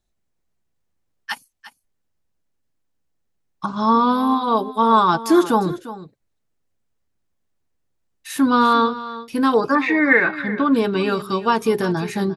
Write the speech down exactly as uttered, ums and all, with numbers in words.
哦，哇，这种是吗？天呐，我倒是很多年没有和外界的男生